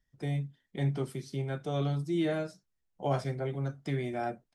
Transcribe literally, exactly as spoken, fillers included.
en tu oficina todos los días o haciendo alguna actividad